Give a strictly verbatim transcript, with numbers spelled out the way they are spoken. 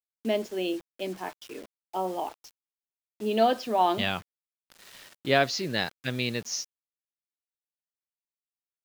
mentally impact you a lot. You know it's wrong. Yeah. Yeah, I've seen that. I mean, it's